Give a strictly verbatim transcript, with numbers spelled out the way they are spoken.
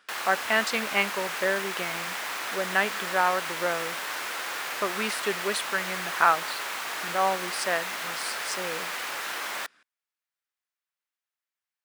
Our panting ankle barely gained when night devoured the road, but we stood whispering in the house, and all we said was, "Saved."